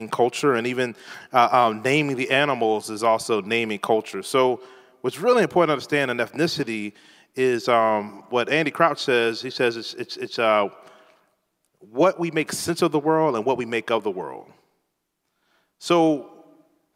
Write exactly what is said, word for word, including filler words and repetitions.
culture, and even uh, um, naming the animals is also naming culture. So what's really important to understand in ethnicity is um, what Andy Crouch says. He says it's, it's, it's uh, what we make sense of the world and what we make of the world. So